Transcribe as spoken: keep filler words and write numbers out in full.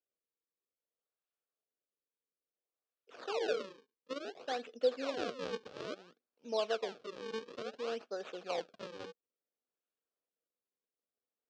Like, does he have more of like a like versus like